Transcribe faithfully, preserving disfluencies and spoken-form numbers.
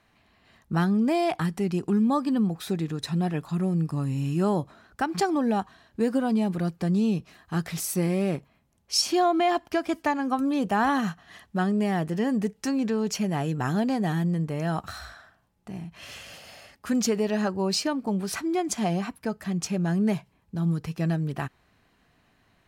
막내 아들이 울먹이는 목소리로 전화를 걸어온 거예요. 깜짝 놀라 왜 그러냐 물었더니 아 글쎄 시험에 합격했다는 겁니다. 막내 아들은 늦둥이로 제 나이 마흔에 낳았는데요. 아, 네. 군 제대를 하고 시험 공부 삼 년 차에 합격한 제 막내 너무 대견합니다.